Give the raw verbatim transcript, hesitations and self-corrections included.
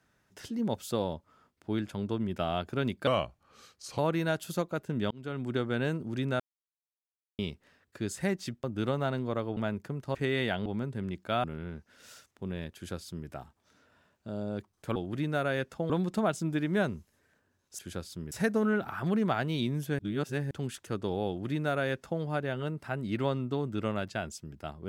틀림없어 보일 정도입니다. 그러니까 설이나 추석 같은 명절 무렵에는 우리나라이 그 새 집 늘어나는 거라고 만큼 더 폐의 양 보면 됩니까? 를 보내주셨습니다. 어, 결국 우리나라의 통론부터 말씀드리면 주셨습니다. 새 돈을 아무리 많이 인수해 유효세 통시켜도 우리나라의 통화량은 단 일 원도 늘어나지 않습니다.